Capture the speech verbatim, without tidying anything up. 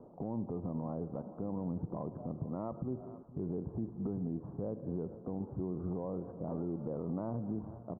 Contas Anuais da Câmara Municipal de Campinápolis, exercício dois mil e sete, gestão do senhor Jorge Calei Bernardes,